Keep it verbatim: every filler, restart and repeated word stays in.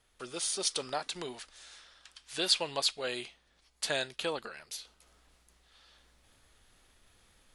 For this system not to move, this one must weigh ten kilograms.